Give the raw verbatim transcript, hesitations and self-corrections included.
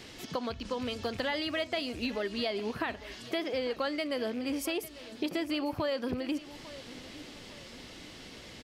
como tipo me encontré la libreta y, y volví a dibujar. Este es el Golden de dos mil dieciséis y este es dibujo de dos mil dieciséis.